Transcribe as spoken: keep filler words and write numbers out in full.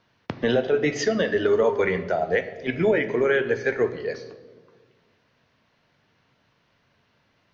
Nella tradizione dell'Europa orientale, il blu è il colore delle ferrovie.